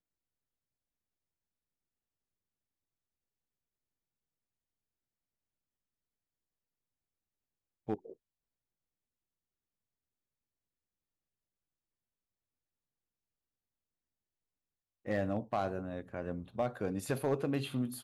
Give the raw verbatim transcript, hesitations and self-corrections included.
Pô, é, não para, né, cara? É muito bacana. E você falou também de filme de